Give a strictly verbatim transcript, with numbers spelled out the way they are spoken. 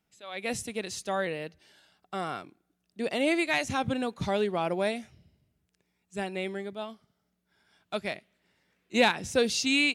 So I guess to get it started, um, do any of you guys happen to know Carly Rodaway? Does that name ring a bell? Okay. Yeah, so she